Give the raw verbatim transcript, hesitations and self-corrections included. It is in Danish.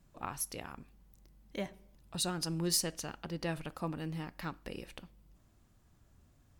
og arrestere ham. Ja. Og så har han så modsat sig, og det er derfor, der kommer den her kamp bagefter.